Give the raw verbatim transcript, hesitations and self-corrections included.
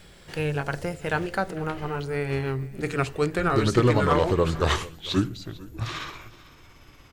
Que la parte de cerámica tengo unas ganas de, de que nos cuenten a de ver meterle si mano a la cerámica. Sí, sí, sí.